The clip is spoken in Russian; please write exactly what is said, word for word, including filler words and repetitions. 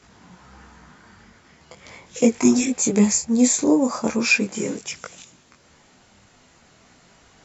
это я тебя ни слова хорошей девочкой